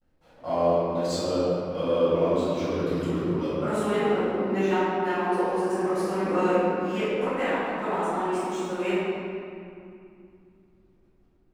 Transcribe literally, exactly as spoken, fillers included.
A nechceme vládu zadržovat jakýmikoliv problémy. Rozumím, než dám tématu opozice prostor, je pro Piráty, pro vás, pane místopředsedo, je